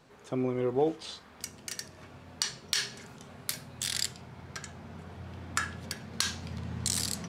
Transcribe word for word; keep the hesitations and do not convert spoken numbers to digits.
ten millimeter bolts.